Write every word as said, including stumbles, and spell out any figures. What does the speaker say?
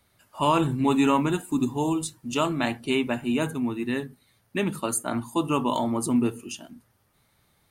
حال مدیرعامل فودهولز جان مکی و هیئت مدیره نمی‌خواستند خود را به آمازون بفروشند.